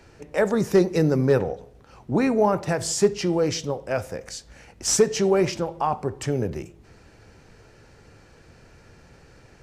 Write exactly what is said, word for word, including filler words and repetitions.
Everything in the middle. We want to have situational ethics, situational opportunity.